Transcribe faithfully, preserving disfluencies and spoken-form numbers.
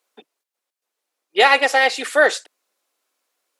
Yeah, I guess I asked you first.